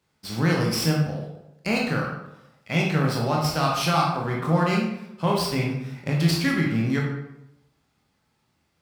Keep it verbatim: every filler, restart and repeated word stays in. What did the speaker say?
It's really simple. Anchor. Anchor is a one-stop shop for recording, hosting, and distributing your